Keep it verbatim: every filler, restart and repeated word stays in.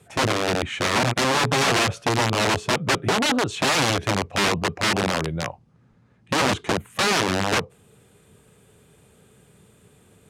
T V show. He would be arrested and all this stuff, but he wasn't sharing anything that Paul, that Paul didn't already know. He was confirming what